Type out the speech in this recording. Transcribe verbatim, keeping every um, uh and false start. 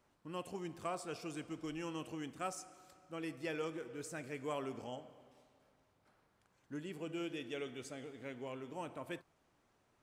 On en trouve une trace, la chose est peu connue, on en trouve une trace dans les dialogues de saint Grégoire le Grand. Le livre deux des dialogues de saint Grégoire le Grand est en fait